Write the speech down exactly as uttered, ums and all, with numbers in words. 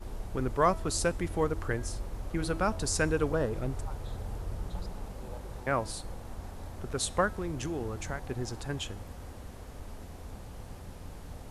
When the broth was set before the prince, he was about to send it away untouched, just like he did everything else, but the sparkling jewel attracted his attention.